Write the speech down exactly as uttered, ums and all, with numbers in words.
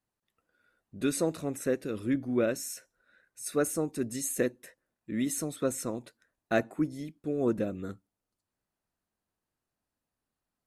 deux cent trente-sept rue Gouas, soixante-dix-sept, huit cent soixante à Couilly-Pont-aux-Dames